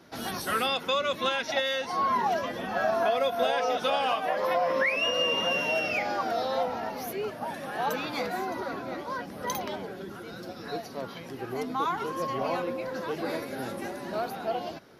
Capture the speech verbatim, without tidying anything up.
Turn off photo flashes. Photo flashes off. And Mars is over here.